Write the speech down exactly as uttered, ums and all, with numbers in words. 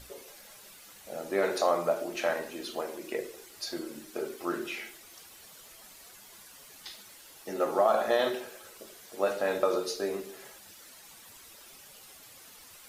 Uh, the only time that will change is when we get to the bridge. In the right hand, the left hand does its thing.